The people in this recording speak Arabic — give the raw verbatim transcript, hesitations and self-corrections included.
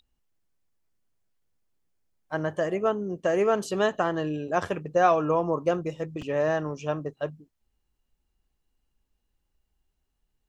انا تقريبا تقريبا سمعت عن الاخر بتاعه، اللي هو مرجان بيحب جيهان وجيهان بتحب.